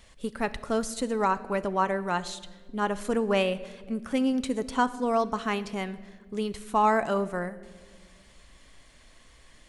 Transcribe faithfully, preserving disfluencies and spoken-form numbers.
He crept close to the rock where the water rushed, not a foot away, and clinging to the tough laurel behind him, leaned far over.